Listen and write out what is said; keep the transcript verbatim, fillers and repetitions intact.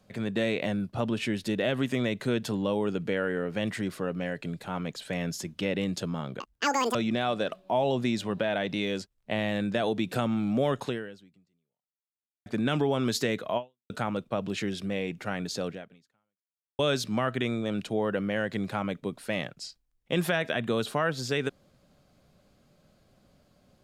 in the day, and publishers did everything they could to lower the barrier of entry for American comics fans to get into manga. I'll tell you now that all of these were bad ideas, and that will become more clear as we continue. The number one mistake all the comic publishers made trying to sell Japanese comics was marketing them toward American comic book fans. In fact, I'd go as far as to say that